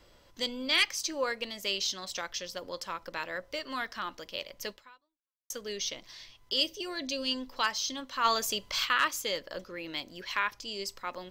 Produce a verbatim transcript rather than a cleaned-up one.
The next two organizational structures that we'll talk about are a bit more complicated. So problem solution. If you are doing question of policy passive agreement, you have to use problem